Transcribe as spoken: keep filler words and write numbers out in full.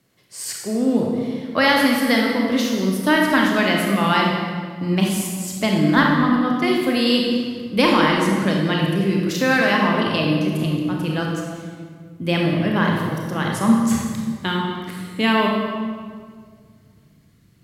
Sko. Og jeg synes det med kompresjonstights kanskje var det som var mest spennende på mange måter, fordi det har jeg liksom klødd meg litt i huet på selv, og jeg har vel egentlig tenkt meg til at det må vel være for godt å være sant. Ja, jeg har